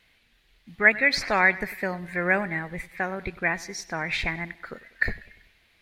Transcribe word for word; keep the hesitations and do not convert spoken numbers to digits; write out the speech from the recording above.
Breger starred the film "Verona" with fellow Degrassi star Shannon Kook.